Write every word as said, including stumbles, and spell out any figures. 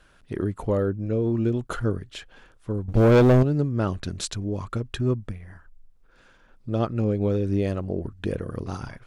It required no little courage for a boy alone in the mountains to walk up to a bear, not knowing whether the animal were dead or alive.